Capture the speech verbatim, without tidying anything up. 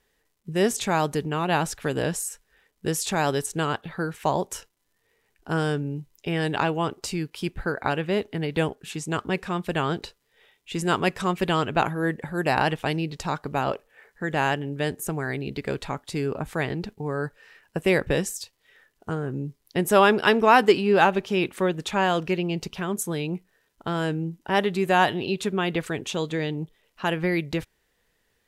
This child did not ask for this. This child, it's not her fault. Um, and I want to keep her out of it. And I don't, she's not my confidant. She's not my confidant about her, her dad. If I need to talk about her dad and vent somewhere, I need to go talk to a friend or a therapist. Um, and so I'm, I'm glad that you advocate for the child getting into counseling. Um, I had to do that, and each of my different children had a very different